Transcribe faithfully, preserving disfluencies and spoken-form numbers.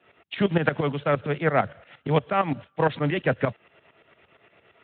Чудное такое государство Ирак. И вот там в прошлом веке откопали